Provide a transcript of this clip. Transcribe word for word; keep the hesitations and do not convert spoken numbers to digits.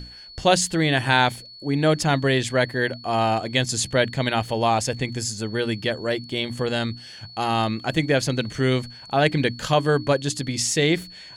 plus three and a half. We know Tom Brady's record uh, against the spread coming off a loss. I think this is a really get-right game for them. Um, I think they have something to prove. I like him to cover, but just to be safe,